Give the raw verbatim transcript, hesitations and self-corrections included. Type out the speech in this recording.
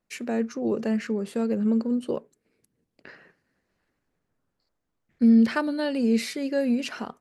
吃白住，但是我需要给他们工作。嗯，他们那里是一个渔场。